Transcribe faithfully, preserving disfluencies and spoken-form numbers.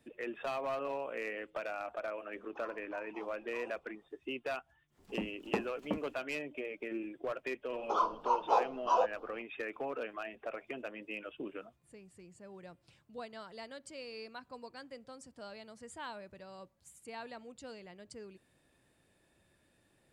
el sábado eh, para, para bueno, disfrutar de la Delio Valdés, la Princesita, eh, y el domingo también que, que el cuarteto, como todos sabemos, de la provincia de Córdoba, además en esta región, también tiene lo suyo, ¿no? Sí, sí, seguro. Bueno, la noche más convocante entonces todavía no se sabe, pero se habla mucho de la noche de Ulises.